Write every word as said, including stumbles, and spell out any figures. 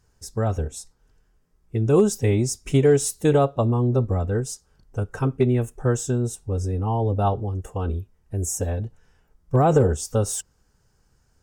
his brothers. In those days, Peter stood up among the brothers, the company of persons was in all about one hundred twenty, and said, Brothers, the